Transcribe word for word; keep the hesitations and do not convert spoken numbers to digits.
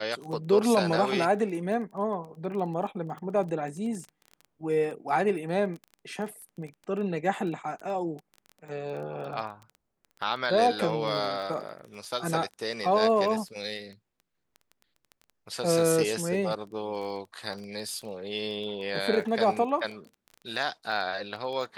فياخد دور والدور لما راح ثانوي. لعادل امام، اه الدور لما راح لمحمود عبد العزيز و... وعادل امام شاف مقدار النجاح اللي حققه. آه اه عمل ده اللي هو كان ف... المسلسل انا التاني ده اه كان اه اسمه ايه؟ مسلسل آه، اسمه سياسي ايه؟ برضو، كان اسمه ايه؟ آه، فرقة ناجي عطا كان الله. كان لا، اللي هو